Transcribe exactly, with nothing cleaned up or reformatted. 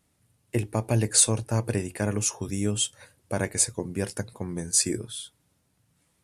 El Papa le exhorta a predicar a los judíos para que se conviertan convencidos.